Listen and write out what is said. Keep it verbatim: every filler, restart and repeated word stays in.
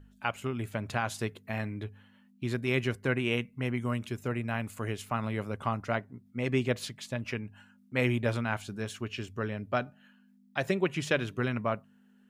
absolutely fantastic. And he's at the age of thirty-eight, maybe going to thirty-nine for his final year of the contract. Maybe he gets extension. Maybe he doesn't after this, which is brilliant. But I think what you said is brilliant about